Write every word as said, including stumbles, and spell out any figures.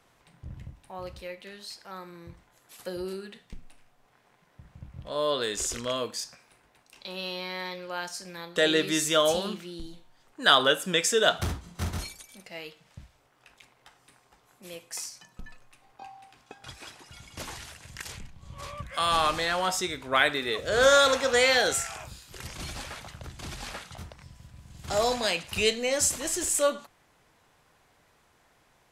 all the characters. Um, food. Holy smokes. And last but not least, Television. T V. Now let's mix it up. Okay. Mix. Oh man, I want to see you get grinded it. Oh, look at this. Oh my goodness, this is so